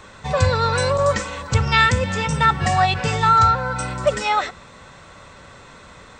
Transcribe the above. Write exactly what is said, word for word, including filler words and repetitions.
trong ngái chim đắp mùi tí lo biết nhiều